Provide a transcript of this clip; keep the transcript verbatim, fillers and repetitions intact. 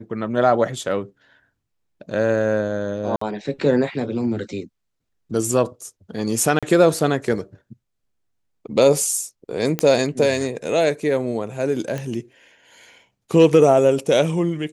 كنا بنلعب وحش قوي. اه، آه. انا فاكر ان احنا قابلناهم مرتين. بالظبط، يعني سنة كده وسنة كده. بس انت انت يعني رأيك ايه عموما؟ هل الاهلي قادر على التأهل